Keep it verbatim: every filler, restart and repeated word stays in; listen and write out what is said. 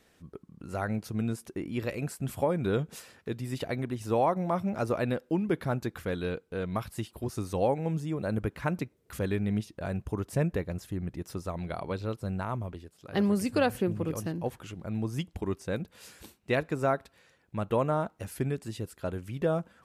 sagen zumindest ihre engsten Freunde, die sich angeblich Sorgen machen. Also eine unbekannte Quelle äh, macht sich große Sorgen um sie und eine bekannte Quelle, nämlich ein Produzent, der ganz viel mit ihr zusammengearbeitet hat. Seinen Namen habe ich jetzt leider. Ein Musik- oder Filmproduzent? Aufgeschrieben. Ein Musikproduzent. Der hat gesagt, Madonna erfindet sich jetzt gerade wieder